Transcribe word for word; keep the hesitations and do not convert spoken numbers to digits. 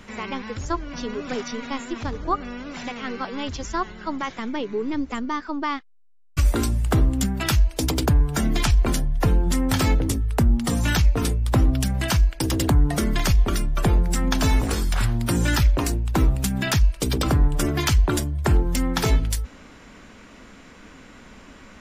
Giá đang cực sốc, chỉ một bảy chín k ship toàn quốc. Đặt hàng gọi ngay cho shop không ba tám bảy bốn năm tám ba không ba.